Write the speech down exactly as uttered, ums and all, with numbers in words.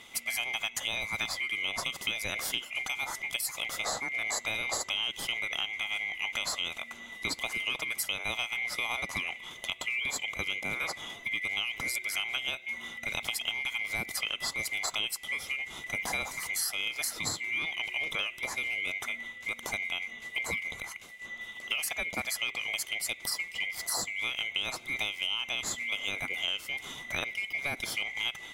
Insbesondere Trauer das Videoansicht für sehr viel Unterrichten des von verschiedenen Styles, Direction und anderen unterscheidet. Wir sprechen heute mit zwei Lehrerinnen für Haltung, Tattoos und Orientales, die genannte besondere, den etwas anderen Wert zur Abschlussmeisterprüfung, den täglichen Service, die Schulen und unglaubliche Momente mit Kindern und Jugendlichen. Außerdem wird es heute um das Konzept Zukunftsschule im Beispiel der Werder Schulregeln helfen, deren gegenwärtig schon hat,